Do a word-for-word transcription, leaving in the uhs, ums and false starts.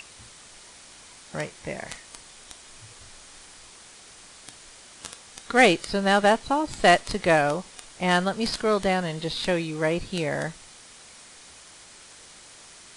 right there. Great, so now that's all set to go. And let me scroll down and just show you right here.